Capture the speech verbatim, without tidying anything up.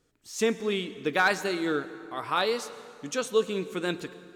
simply the guys that you're are highest, you're just looking for them to